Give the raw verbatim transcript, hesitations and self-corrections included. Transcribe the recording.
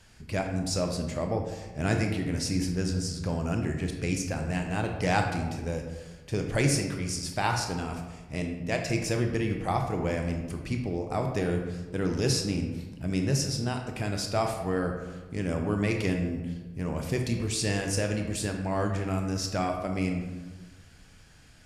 gotten themselves in trouble. And I think you're going to see some businesses going under just based on that, not adapting to the to the price increases fast enough. And that takes every bit of your profit away. I mean, for people out there that are listening, I mean, this is not the kind of stuff where, you know, we're making, you know, a fifty percent, seventy percent margin on this stuff. I mean,